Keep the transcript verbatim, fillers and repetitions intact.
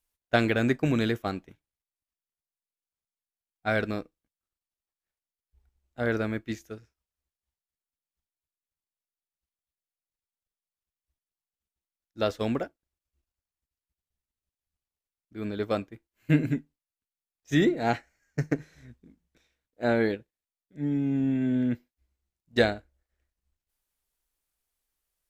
Tan grande como un elefante. A ver, no. A ver, dame pistas. ¿La sombra de un elefante? ¿Sí? Ah. A ver. Mm, ya.